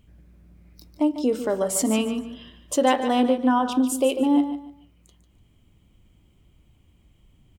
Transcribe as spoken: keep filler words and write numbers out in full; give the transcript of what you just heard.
Thank you for listening to that land acknowledgement statement.